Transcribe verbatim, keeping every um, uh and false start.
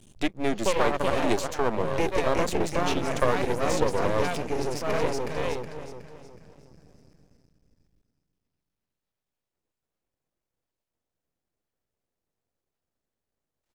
Dick knew despite the hideous turmoil that Thomas was the chief target of the Silverado.